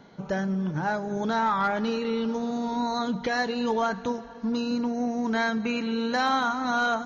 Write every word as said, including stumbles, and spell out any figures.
تنهون عن المنكر وتؤمنون بالله